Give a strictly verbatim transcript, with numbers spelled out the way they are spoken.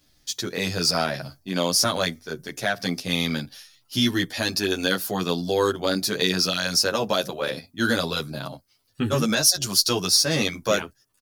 to Ahaziah. You know, it's not like the, the captain came and he repented and therefore the Lord went to Ahaziah and said, oh, by the way, you're going to live now. Mm-hmm. No, the message was still the same, but yeah.